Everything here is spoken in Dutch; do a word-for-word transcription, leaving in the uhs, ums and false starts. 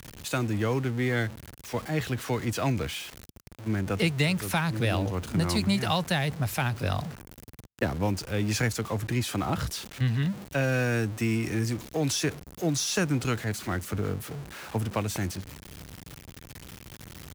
staan de Joden weer voor, eigenlijk voor iets anders. Op het moment dat, Ik denk dat vaak wel. Genomen, Natuurlijk niet ja. altijd, maar vaak wel. Ja, want uh, je schrijft ook over Dries van Acht. Mm-hmm. Uh, die uh, ontze- ontzettend druk heeft gemaakt voor de, voor, over de Palestijnse...